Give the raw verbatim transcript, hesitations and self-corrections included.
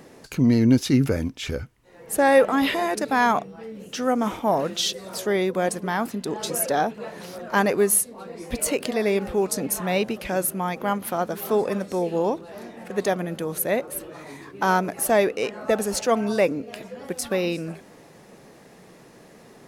community venture. So I heard about Drummer Hodge through word of mouth in Dorchester, and it was particularly important to me because my grandfather fought in the Boer War for the Devon and Dorsets. Um, so it, there was a strong link between